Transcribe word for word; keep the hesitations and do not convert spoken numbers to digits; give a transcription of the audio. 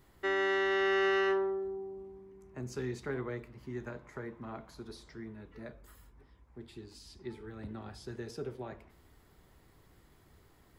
And so you straight away can hear that trademark sort of Struna depth, which is, is really nice. So they're sort of like